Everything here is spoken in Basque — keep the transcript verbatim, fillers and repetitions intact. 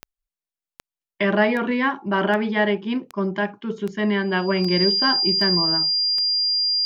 Errai-orria barrabilarekin kontaktu zuzenean dagoen geruza izango da.